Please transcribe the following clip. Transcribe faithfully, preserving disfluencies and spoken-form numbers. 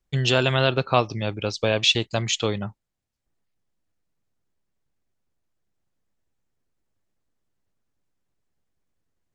Güncellemelerde kaldım ya biraz. Bayağı bir şey eklenmişti oyuna.